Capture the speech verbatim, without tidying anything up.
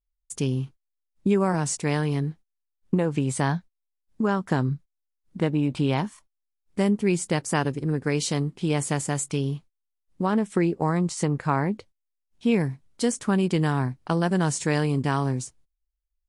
D. You are Australian. No visa? Welcome. W T F? Then three steps out of immigration, P S S S D. Want a free orange SIM card? Here, just twenty dinar, eleven Australian dollars.